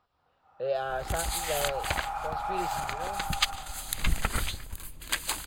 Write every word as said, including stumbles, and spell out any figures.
uh, something like conspiracy, you know.